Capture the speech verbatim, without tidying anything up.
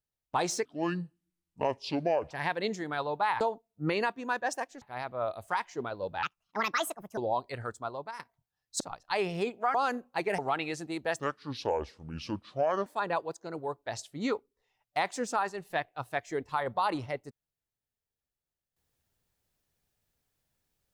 Bicycling, not so much. I have an injury in my low back, so may not be my best exercise. I have a, a fracture in my low back. And when I bicycle for too long, it hurts my low back. So I hate run. run. I get running isn't the best exercise for me, so try to find out what's going to work best for you. Exercise affects your entire body, head to